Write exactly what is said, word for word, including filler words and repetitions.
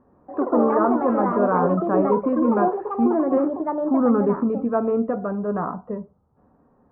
Con un'ampia maggioranza e le tesi marxiste furono definitivamente abbandonate.